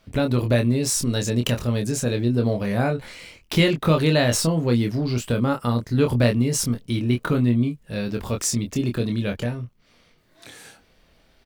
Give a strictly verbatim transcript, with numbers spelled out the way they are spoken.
plan d'urbanisme dans les années quatre-vingt-dix à la Ville de Montréal. Quelle corrélation voyez-vous justement entre l'urbanisme et l'économie euh, de proximité, l'économie locale?